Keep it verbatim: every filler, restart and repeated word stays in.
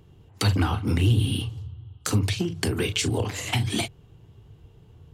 But not me. Complete the ritual and let